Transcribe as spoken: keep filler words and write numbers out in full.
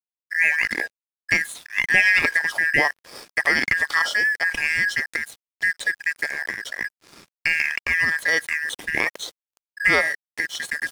Yeah, she said